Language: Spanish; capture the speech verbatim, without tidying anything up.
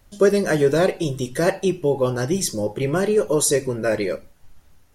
Pueden ayudar indicar hipogonadismo primario o secundario.